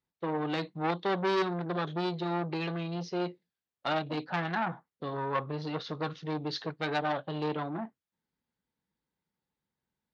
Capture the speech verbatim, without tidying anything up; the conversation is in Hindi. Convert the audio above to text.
तो लाइक वो तो अभी मतलब अभी जो डेढ़ महीने से अ, देखा है ना, तो अभी से शुगर फ्री बिस्किट वगैरह ले रहा हूँ मैं।